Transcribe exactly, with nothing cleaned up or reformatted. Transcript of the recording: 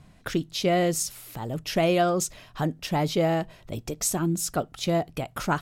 creatures, fellow trails, hunt treasure, they dig sand sculpture, get crafts